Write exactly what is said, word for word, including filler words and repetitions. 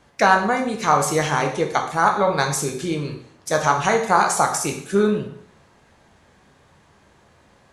การไม่มีข่าวเสียหายเกี่ยวกับพระลงหนังสือพิมพ์จะทำให้พระศักดิ์สิทธิ์ขึ้น